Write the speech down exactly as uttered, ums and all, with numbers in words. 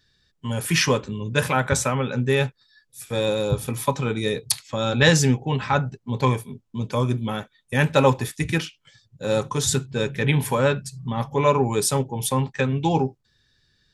ما فيش وقت، انه داخل على كاس العالم للانديه في في الفتره اللي جايه، فلازم يكون حد متواجد متواجد معاه. يعني انت لو تفتكر آه، قصه كريم فؤاد مع كولر وسام قمصان كان دوره